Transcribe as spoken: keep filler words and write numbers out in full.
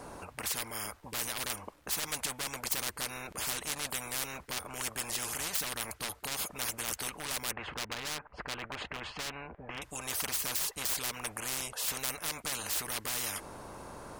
bersama banyak orang. Saya mencoba membicarakan hal ini dengan Pak Muhyiddin Zuhri, seorang tokoh Nahdlatul Ulama di Surabaya, sekaligus dosen di Universitas Islam Negeri Sunan Ampel, Surabaya.